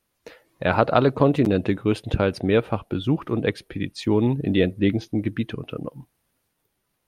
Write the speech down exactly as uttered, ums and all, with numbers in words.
Er hat alle Kontinente größtenteils mehrfach besucht und Expeditionen in die entlegensten Gebiete unternommen.